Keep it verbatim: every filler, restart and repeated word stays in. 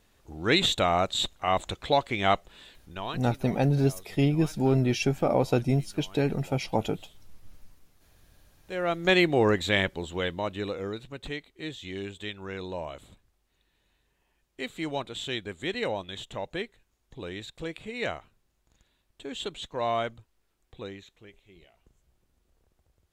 restarts after clocking up. Nach dem Ende des Krieges wurden die Schiffe außer Dienst gestellt und verschrottet. There are many more examples where modular arithmetic is used in real life. If you want to see the video on this topic, please click here. To subscribe, please click here.